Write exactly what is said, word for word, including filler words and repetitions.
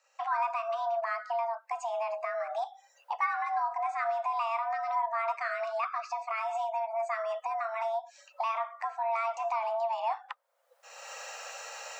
ഇതുപോലെ തന്നെ ഇനി ബാക്കിയുള്ളതൊക്കെ ചെയ്തെടുത്താൽ മതി. ഇപ്പൊ നമ്മൾ നോക്കുന്ന സമയത്ത് ലെയറൊന്നും അങ്ങനെ ഒരുപാട് കാണില്ല, പക്ഷെ ഫ്രൈ ചെയ്ത് വരുന്ന സമയത്ത് നമ്മൾ ഈ ലെയറൊക്കെ ഫുള്ളായിട്ട് തെളിഞ്ഞു വരും.